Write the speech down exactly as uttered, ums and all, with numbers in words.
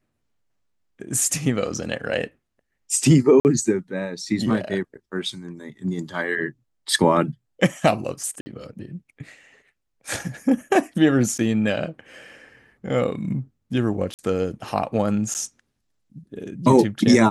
Steve-O's in it, right? Steve-O is the best. He's my Yeah. favorite person in the in the entire squad. I love Steve-O, dude. Have you ever seen uh um you ever watch the Hot Ones uh, Oh YouTube yeah, channel?